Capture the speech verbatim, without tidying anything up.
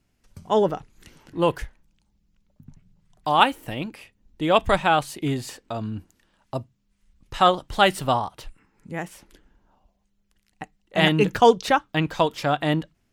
Oliver. Look, I think the Opera House is um, a pal- place of art. Yes. And, and culture. And culture. And